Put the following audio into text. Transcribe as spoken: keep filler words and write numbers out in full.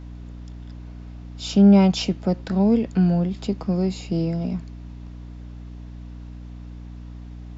щенячий патруль мультик в эфире